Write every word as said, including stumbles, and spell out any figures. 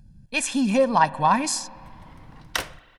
Is he here likewise?